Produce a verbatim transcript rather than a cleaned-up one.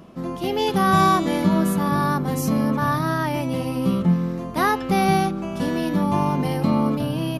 君が目を覚ます前にだって君の目を見